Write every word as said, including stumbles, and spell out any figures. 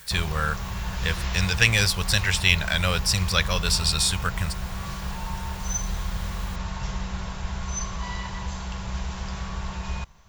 too, where if, and the thing is, what's interesting, I know it seems like, oh, this is a super cons